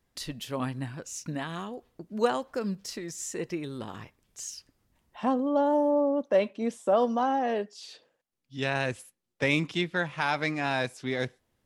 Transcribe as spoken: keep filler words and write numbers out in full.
to join us now. Welcome to City Lights. Hello, thank you so much. Yes, thank you for having us. We are